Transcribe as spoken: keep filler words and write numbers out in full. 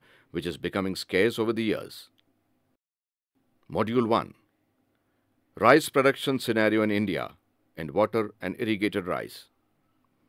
which is becoming scarce over the years. Module one. Rice production scenario in India and water and irrigated rice.